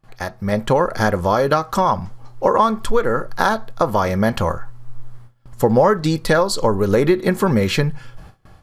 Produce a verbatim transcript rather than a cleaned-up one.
at mentor at avaya dot com or on Twitter at avaya mentor. For more details or related information,